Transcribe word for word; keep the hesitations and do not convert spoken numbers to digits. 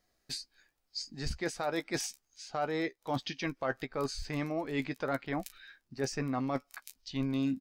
जिसके सारे के सारे कॉन्स्टिट्यूएंट पार्टिकल्स सेम हो, एक ही तरह के हों, जैसे नमक, चीनी,